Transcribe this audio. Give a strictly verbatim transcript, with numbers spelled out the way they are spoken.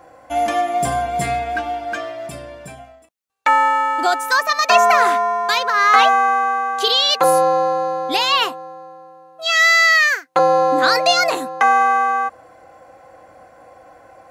ごちそうさまでした。バイバイ。起立。礼。にゃー。なんでやねん。